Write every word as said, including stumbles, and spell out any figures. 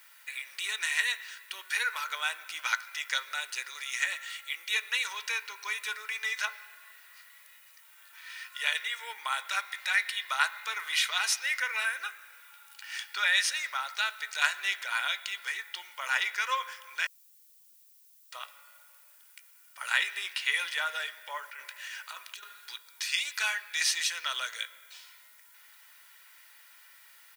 Indian है तो फिर भगवान की भक्ति करना जरूरी है, इंडियन नहीं होते तो कोई जरूरी नहीं था। यानी वो माता पिता की बात पर विश्वास नहीं कर रहा है ना। तो ऐसे ही माता पिता ने कहा कि भाई तुम पढ़ाई करो, नहीं पढ़ाई नहीं, खेल ज्यादा इंपॉर्टेंट। अब जो बुद्धि का डिसीजन अलग है,